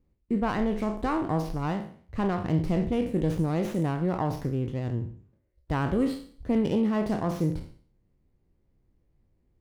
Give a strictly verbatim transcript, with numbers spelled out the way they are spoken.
Über eine Dropdown-Auswahl kann auch ein Template für das neue Szenario ausgewählt werden. Dadurch können Inhalte aus dem